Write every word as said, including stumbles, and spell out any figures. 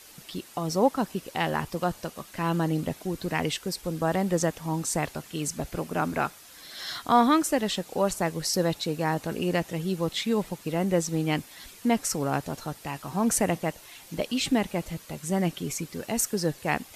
ki azok, akik ellátogattak a Kálmán Imre Kulturális Központban rendezett Hangszert a kézbe programra. A Hangszeresek Országos Szövetsége által életre hívott siófoki rendezvényen megszólaltathatták a hangszereket, de ismerkedhettek zenekészítő eszközökkel